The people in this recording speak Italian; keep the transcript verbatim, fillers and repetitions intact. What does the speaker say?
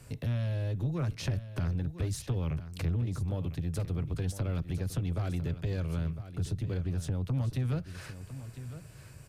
Eh, Google accetta nel Play Store, che è l'unico modo utilizzato per poter installare applicazioni valide per questo tipo di applicazioni automotive,